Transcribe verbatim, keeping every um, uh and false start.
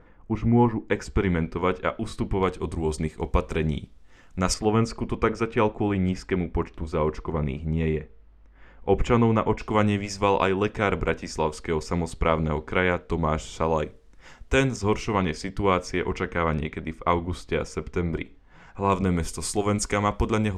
už môžu experimentovať a ustupovať od rôznych opatrení. Na Slovensku to tak zatiaľ kvôli nízkemu počtu zaočkovaných nie je. Občanov na očkovanie vyzval aj lekár Bratislavského samosprávneho kraja Tomáš Salaj. Ten zhoršovanie situácie očakáva niekedy v auguste a septembri. Hlavné mesto Slovenska má podľa neho